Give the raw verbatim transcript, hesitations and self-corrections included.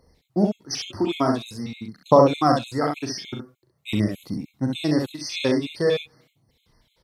اون پول مجزی کار مجزی هم شد ان اف تی ان اف تی شایی که